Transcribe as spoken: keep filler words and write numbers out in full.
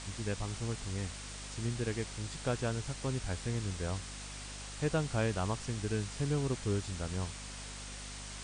이주 내 방송을 통해 주민들에게 공지까지 하는 사건이 발생했는데요. 해당 가해 남학생들은 세 명으로 보여진다며